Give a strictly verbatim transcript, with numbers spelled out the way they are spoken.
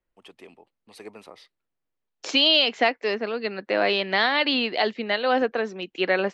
mucho tiempo. No sé qué pensás. Sí, exacto, es algo que no te va a llenar y al final lo vas a transmitir a las